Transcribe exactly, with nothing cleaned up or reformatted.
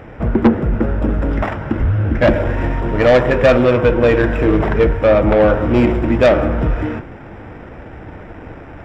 Okay. We can always hit that a little bit later too if uh, more needs to be done.